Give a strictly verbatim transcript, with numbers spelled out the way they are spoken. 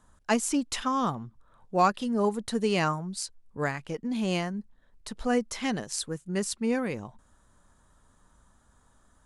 I see Tom walking over to the elms, racket in hand, to play tennis with Miss Muriel.